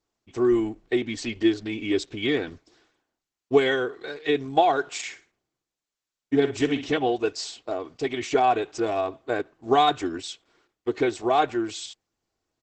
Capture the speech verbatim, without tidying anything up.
through A B C, Disney, E S P N, where in March you have Jimmy Kimmel that's uh, taking a shot at uh, at Rodgers because Rodgers